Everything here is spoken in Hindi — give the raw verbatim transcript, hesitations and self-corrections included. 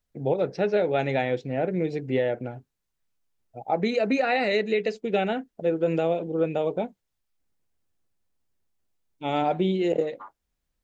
बहुत अच्छा अच्छा गाने गाए हैं उसने यार, म्यूजिक दिया है अपना। अभी अभी आया है लेटेस्ट कोई गाना अरे रंधावा गुरु रंधावा का। हाँ अभी